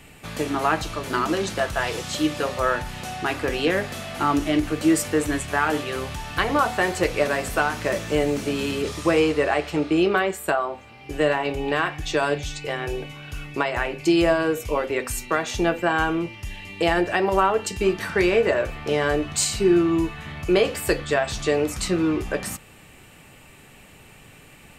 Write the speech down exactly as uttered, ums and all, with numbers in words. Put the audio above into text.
technological knowledge that I achieved over my career um, and produce business value. I'm authentic at ISACA in the way that I can be myself, that I'm not judged in my ideas or the expression of them, and I'm allowed to be creative and to make suggestions to